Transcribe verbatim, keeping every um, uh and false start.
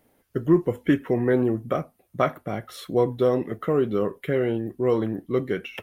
A group of people, many with backpacks, walk down a corridor carrying rolling luggage.